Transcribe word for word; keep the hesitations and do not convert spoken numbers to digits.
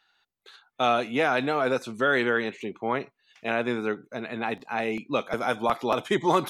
Uh, yeah, I know that's a very, very interesting point. And I think that they're, and, and I, I look, I've, I've blocked a lot of people on